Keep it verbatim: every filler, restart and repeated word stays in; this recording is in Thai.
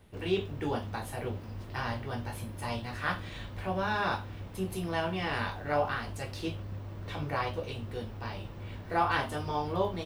รีบด่วนตัดสรุปด่วนตัดสินใจนะคะเพราะว่าจริงๆแล้วเนี่ยเราอาจจะคิดทำร้ายตัวเองเกินไปเราอาจจะมองโลกใน